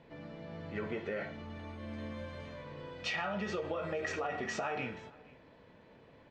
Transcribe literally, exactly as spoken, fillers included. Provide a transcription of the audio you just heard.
You'll get there. Challenges are what makes life exciting.